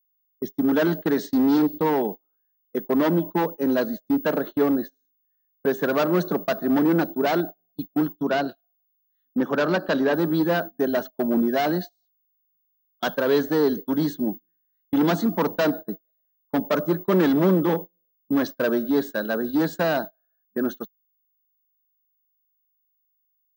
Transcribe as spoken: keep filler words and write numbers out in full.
estimular el crecimiento económico en las distintas regiones, preservar nuestro patrimonio natural y cultural, mejorar la calidad de vida de las comunidades a través del turismo y, lo más importante, compartir con el mundo nuestra belleza, la belleza de nuestros